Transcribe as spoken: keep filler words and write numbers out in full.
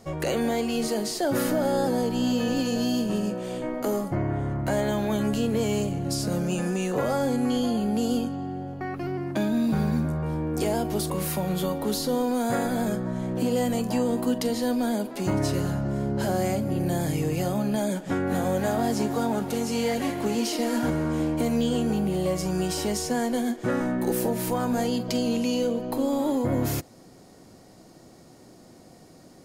kaimaliza safari. Oh, ana mwingine sa mimi wanini. mm, Japo sikufunzwa kusoma, ila najua kutazama picha. Haya ninayo yaona, naona wazi kwa mapenzi yalikuisha. Ya nini nilazimisha sana kufufua maiti iliyokufa?